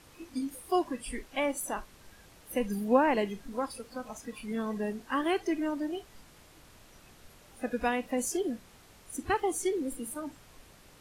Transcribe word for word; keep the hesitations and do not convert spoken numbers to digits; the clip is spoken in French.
Il faut que tu aies ça. Cette voix, elle a du pouvoir sur toi parce que tu lui en donnes. Arrête de lui en donner. Ça peut paraître facile. C'est pas facile, mais c'est simple.